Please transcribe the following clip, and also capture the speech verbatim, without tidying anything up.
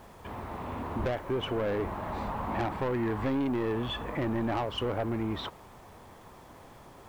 back this way, how far your vein is, and then also how many